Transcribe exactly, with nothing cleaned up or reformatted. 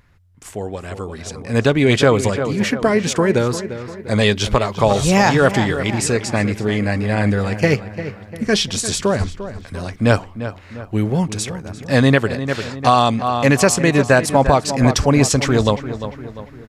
for whatever reason. And the W H O was like, you should probably destroy those. And they had just put out calls yeah. year after year, eighty-six, ninety-three, ninety-nine. They're like, hey, you guys should just destroy them. And they're like, no, we won't destroy them. And they never did. Um, and it's estimated that smallpox in the twentieth century alone